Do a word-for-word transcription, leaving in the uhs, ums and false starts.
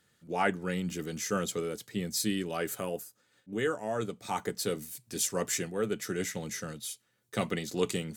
wide range of insurance, whether that's P and C, life, health. Where are the pockets of disruption? Where are the traditional insurance companies looking